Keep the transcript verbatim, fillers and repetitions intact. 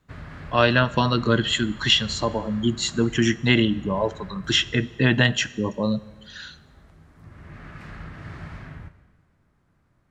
Ailem falan da garipsiyordu. Kışın sabahın yedisinde bu çocuk nereye gidiyor Alto'dan? Dış ev- evden çıkıyor falan.